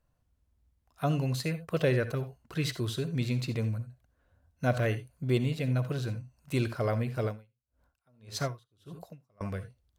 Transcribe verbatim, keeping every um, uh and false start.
आं गंसे फोथायजाथाव फ्रिजखौसो मिजिंथिदोंमोन, नाथाय बेनि जेंनाफोरजों डिल खालामै-खालामै आंनि साहसखौसो खम खालामबाय।